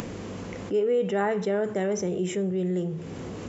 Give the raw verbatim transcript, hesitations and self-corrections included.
Gateway Drive Gerald Terrace and Yishun Green Link